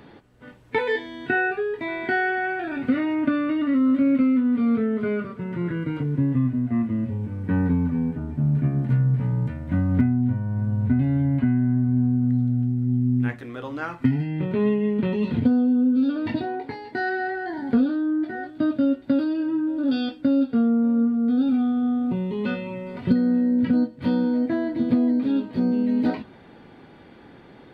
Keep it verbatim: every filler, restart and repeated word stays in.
Neck and middle now.